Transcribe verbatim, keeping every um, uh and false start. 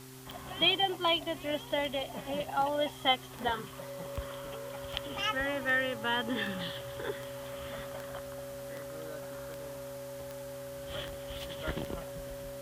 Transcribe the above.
They don't like that rooster. They, he always sex them. It's very, very bad.